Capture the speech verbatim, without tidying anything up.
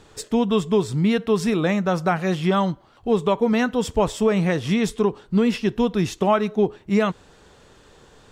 estudos dos mitos e lendas da região. Os documentos possuem registro no Instituto Histórico e